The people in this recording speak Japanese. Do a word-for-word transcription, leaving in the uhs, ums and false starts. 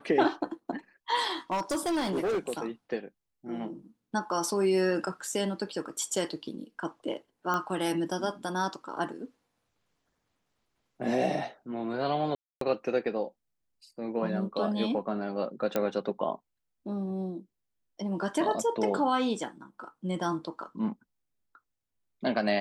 落とせないんだけどさ。すごいこと言ってる。うん。なんかそういう学生の時とかちっちゃい時に買って、わあこれ無駄だったなとかある？ええー、もう無駄なもの買ってたけど、すごいなんかよくわかんないがガチャガチャとか。うんうん。でもガチャガチャって可愛いじゃん、なんか値段とか。うん。なんかね、